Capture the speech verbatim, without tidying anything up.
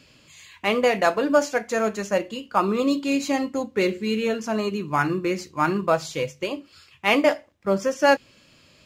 and double bus structure వచ్చేసరికి communication to పెరిఫీరియల్స్ అనేది one base one bus చేస్తే and processor